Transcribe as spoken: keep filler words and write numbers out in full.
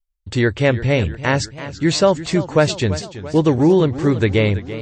to your campaign. Ask yourself two questions. Will the rule improve the game?